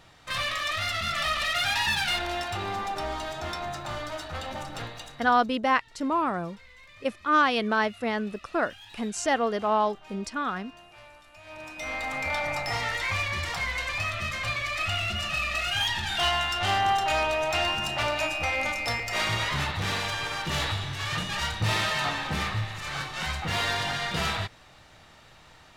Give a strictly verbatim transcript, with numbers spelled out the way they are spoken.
And I'll be back tomorrow, if I and my friend the clerk can settle it all in time.